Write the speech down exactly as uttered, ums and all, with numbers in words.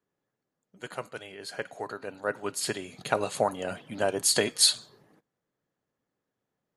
The company is headquartered in Redwood City, California, United States.